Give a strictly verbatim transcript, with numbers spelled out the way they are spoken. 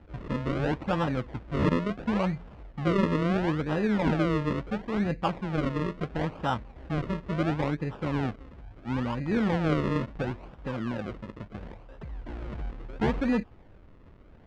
Letravane tutto dove magari il momento tutto nel passo della venuta posta in tutte delle volte sono non io non ho questo